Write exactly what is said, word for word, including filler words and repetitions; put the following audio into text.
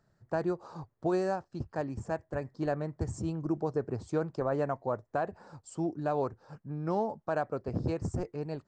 pueda fiscalizar tranquilamente sin grupos de presión que vayan a coartar su labor, no para protegerse en el